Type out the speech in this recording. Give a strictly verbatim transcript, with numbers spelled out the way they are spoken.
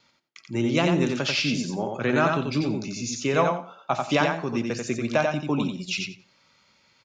Negli anni del fascismo Renato Giunti si schierò a fianco dei perseguitati politici.